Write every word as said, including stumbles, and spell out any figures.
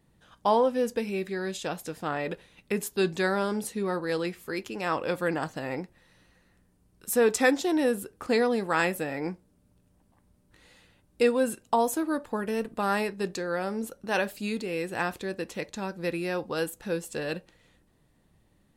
All of his behavior is justified. It's the Durhams who are really freaking out over nothing. So tension is clearly rising. It was also reported by the Durhams that a few days after the TikTok video was posted,